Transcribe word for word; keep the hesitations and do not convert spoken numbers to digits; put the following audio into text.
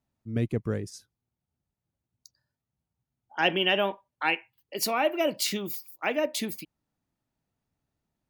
make a brace? I mean, I don't, I, so I've got a two, I got two feet.